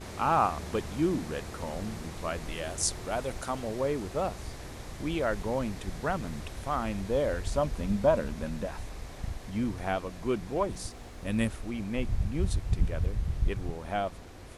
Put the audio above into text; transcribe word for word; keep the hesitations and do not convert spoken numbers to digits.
Ah, but you, Redcomb, replied the ass, rather come away with us. We are going to Bremen to find there something better than death. You have a good voice, and if we make music together, it will have